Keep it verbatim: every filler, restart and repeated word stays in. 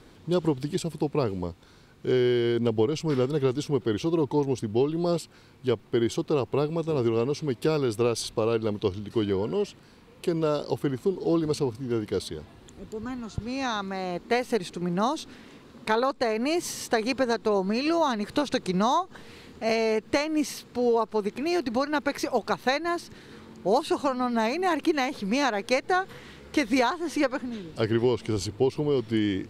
μια προοπτική σε αυτό το πράγμα. Ε, να μπορέσουμε δηλαδή να κρατήσουμε περισσότερο κόσμο στην πόλη μας για περισσότερα πράγματα, να διοργανώσουμε και άλλες δράσεις παράλληλα με το αθλητικό γεγονός και να ωφεληθούν όλοι μέσα από αυτή τη διαδικασία. Επομένως, μία με τέσσερις του μηνός, καλό τένις στα γήπεδα του ομίλου, ανοιχτό στο κοινό. Ε, τένις που αποδεικνύει ότι μπορεί να παίξει ο καθένας όσο χρόνο να είναι, αρκεί να έχει μία ρακέτα και διάθεση για παιχνίδι. Ακριβώς, και σας υπόσχομαι ότι